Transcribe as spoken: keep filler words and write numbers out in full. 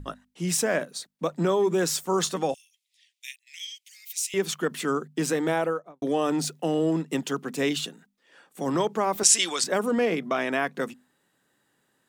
He says, "But know this first of all, that no prophecy of Scripture is a matter of one's own interpretation. For no prophecy was ever made by an act of